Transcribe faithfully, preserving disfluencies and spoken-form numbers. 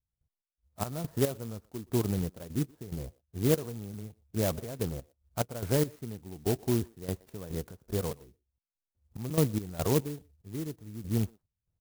Она связана с культурными традициями, верованиями и обрядами, отражающими глубокую связь человека с природой. Многие народы верят в единство